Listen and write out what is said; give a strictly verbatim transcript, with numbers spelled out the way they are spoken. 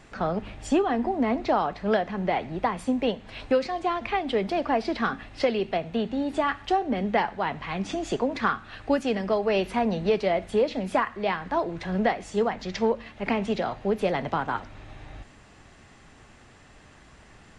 疼，洗碗工难找成了他们的一大心病。有商家看准这块市场，设立本地第一家专门的碗盘清洗工厂，估计能够为餐饮业者节省下两到五成的洗碗支出。来看记者胡杰兰的报道。